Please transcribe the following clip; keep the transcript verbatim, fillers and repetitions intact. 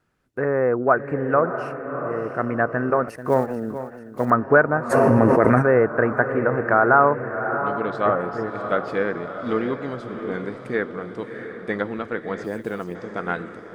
eh, walking lunge, eh, caminata en lunge con, con mancuernas, con mancuernas de treinta kilos de cada lado. No, pero sabes, Este, está chévere. Lo único que me sorprende es que de pronto tengas una frecuencia de entrenamiento tan alta.